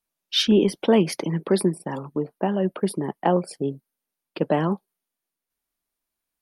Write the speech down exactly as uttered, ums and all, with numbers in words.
She is placed in a prison cell with fellow prisoner Elsie Gabelle.